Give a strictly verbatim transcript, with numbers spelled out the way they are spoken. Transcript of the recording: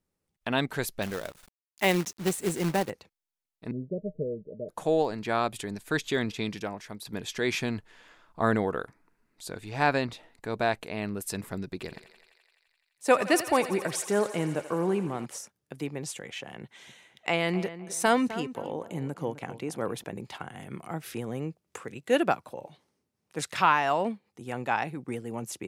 And I'm Chris Benderev. And this is Embedded. And these episodes about coal and jobs during the first year and change of Donald Trump's administration are in order. So if you haven't, go back and listen from the beginning. So at this point, we are still in the early months of the administration. And, and some people in the coal counties where we're spending time are feeling pretty good about coal. There's Kyle, the young guy who really wants to be